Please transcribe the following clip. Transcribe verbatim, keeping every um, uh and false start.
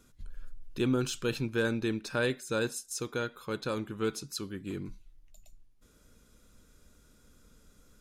Dementsprechend werden dem Teig Salz, Zucker, Kräuter und Gewürze zugegeben.